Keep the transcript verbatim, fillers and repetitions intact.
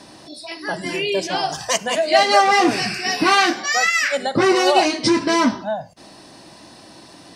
Yan yan yan. Kuya na yung shoot na.